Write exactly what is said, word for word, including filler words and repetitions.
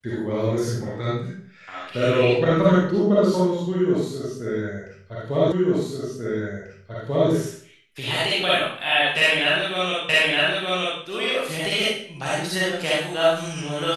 de jugadores importante. Pero Ok. cuéntame tú, ¿cuáles son los tuyos, este, actuales, tuyos, este, actuales? Fíjate, bueno, ah, terminando con lo, terminando con lo tuyo, fíjate que varios de los que han jugado no los